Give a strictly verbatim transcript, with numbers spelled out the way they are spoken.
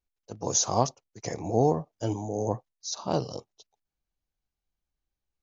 The boy's heart became more and more silent.